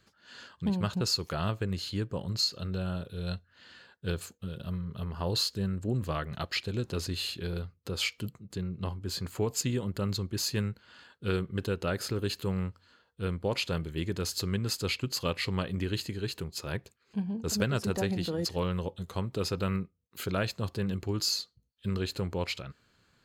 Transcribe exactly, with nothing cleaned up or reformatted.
Und ich mache Mhm. das sogar, wenn ich hier bei uns an der äh, äh, f äh, am am Haus den Wohnwagen abstelle, dass ich, äh, das Stück den noch 'n bisschen vorziehe und dann so 'n bisschen, äh, mit der Deichsel Richtung, ähm, Bordstein bewege, dass zumindest das Stützrad schon mal in die richtige Richtung zeigt. Mhm, Dass, wenn damit er es sich dahin tatsächlich ins dreht. Rollen ro kommt, dass er dann vielleicht noch den Impuls in Richtung Bordstein